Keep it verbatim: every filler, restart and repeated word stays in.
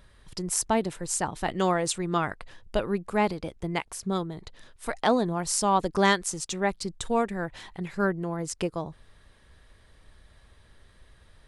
in spite of herself at Nora's remark, but regretted it the next moment, for Eleanor saw the glances directed toward her and heard Nora's giggle.